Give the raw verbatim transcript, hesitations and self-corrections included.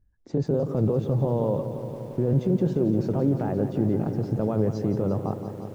其实很多时候人均就是五十到一百的距离吧，就是在外面吃一顿的话，